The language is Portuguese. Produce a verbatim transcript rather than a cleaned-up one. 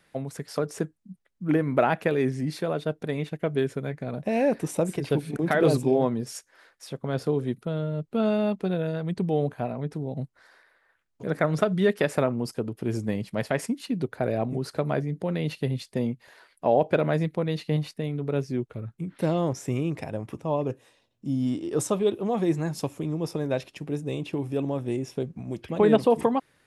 Como você só de você lembrar que ela existe, ela já preenche a cabeça, né, cara? É, tu sabe que é Você já tipo fica. muito Carlos Brasil. Gomes. Você já começa a ouvir. Pá, pá, parará. Muito bom, cara, muito bom. Eu, cara, não sabia que essa era a música do presidente, mas faz sentido, cara. É a música mais imponente que a gente tem. A ópera mais imponente que a gente tem no Brasil, cara. Então, sim, cara, é uma puta obra. E eu só vi uma vez, né? Só fui em uma solenidade que tinha o presidente, eu vi ela uma vez, foi muito Foi na maneiro. sua formatura,